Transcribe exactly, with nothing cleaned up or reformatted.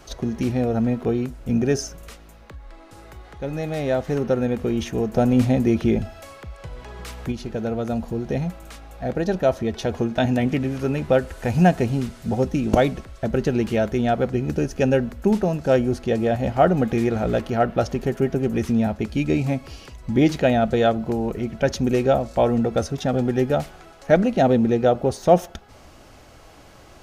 खुलती है और हमें कोई इंग्रेस करने में या फिर उतरने में कोई इशू होता नहीं है। देखिए पीछे का दरवाज़ा हम खोलते हैं, एपरेचर काफ़ी अच्छा खुलता है, नब्बे डिग्री तो नहीं बट कहीं ना कहीं बहुत ही वाइड एपरेचर लेके आते हैं। यहाँ पे आप देखेंगे तो इसके अंदर टू टोन का यूज़ किया गया है, हार्ड मटेरियल, हालांकि हार्ड प्लास्टिक है, ट्विटर की प्लेसिंग यहाँ पे की गई है। बेज का यहाँ पे आपको एक टच मिलेगा, पावर विंडो का स्विच यहाँ पे मिलेगा, फैब्रिक यहाँ पे मिलेगा आपको सॉफ्ट